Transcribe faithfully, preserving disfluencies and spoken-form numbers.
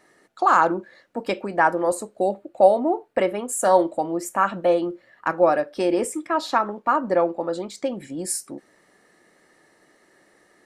Claro, porque cuidar do nosso corpo como prevenção, como estar bem. Agora, querer se encaixar num padrão, como a gente tem visto,